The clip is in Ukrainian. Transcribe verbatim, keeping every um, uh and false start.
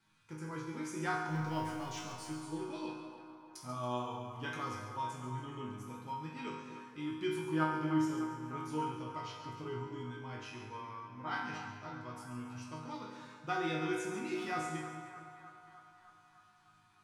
Ти матч дивився, я коментував фінал чемпіонату світу з волейболу. Якраз двадцять нуль нуль стартував в неділю. І в підсумку я подивився в редзоні там перших півтори години матчів ранішніх, так, двадцять нуль нуль стартували. Далі я дивитися не міг, я